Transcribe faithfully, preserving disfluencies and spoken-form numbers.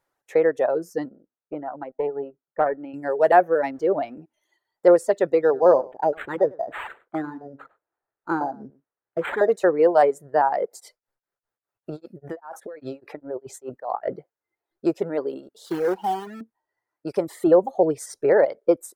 Trader Joe's and, you know, my daily gardening or whatever I'm doing. There was such a bigger world outside of this. And um, I started to realize that that's where you can really see God. You can really hear him. You can feel the Holy Spirit. It's